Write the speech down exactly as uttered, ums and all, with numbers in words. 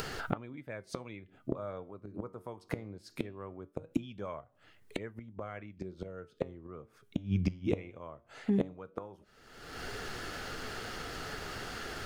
I mean, we've had so many, uh, with the, what the folks came to Skid Row with the E D A R. Everybody deserves a roof. E D A R. Mm-hmm. And what those...